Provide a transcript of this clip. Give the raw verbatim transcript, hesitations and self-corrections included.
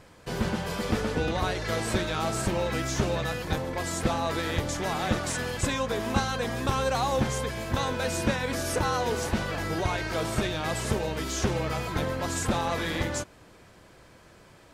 Laika ziņā solīt šonakt nepastāvīgs laiks. Sildi mani, man ir augsti, man bez tevis salst. Laika ziņā solīt šonakt nepastāvīgs.